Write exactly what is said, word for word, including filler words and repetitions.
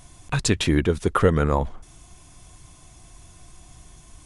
Attitude of the criminal.